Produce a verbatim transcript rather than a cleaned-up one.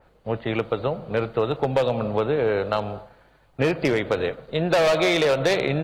மூச்சு இழுப்பதும் நிறுத்துவது கும்பகம் என்பது நாம் நிறுத்தி வைப்பது. இந்த வகையிலே வந்து